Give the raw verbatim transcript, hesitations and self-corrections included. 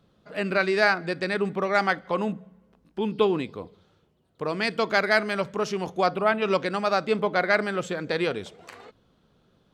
en realidad de tener un programa con un punto único. Prometo cargarme en los próximos cuatro años lo que no me da tiempo cargarme en los anteriores.